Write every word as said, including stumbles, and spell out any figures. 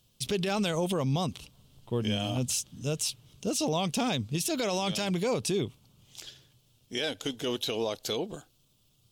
He's been down there over a month, Gordon. Yeah. That's that's that's a long time. He's still got a long yeah. time to go, too. Yeah, it could go till October.